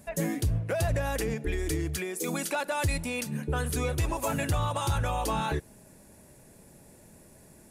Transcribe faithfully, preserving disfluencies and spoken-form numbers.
Ready, they play, they play. See we scatter the thing. And so we move on the normal, normal.